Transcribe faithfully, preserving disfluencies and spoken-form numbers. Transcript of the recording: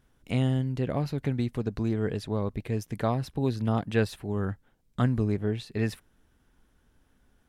And it also can be for the believer as well, because the gospel is not just for unbelievers. It is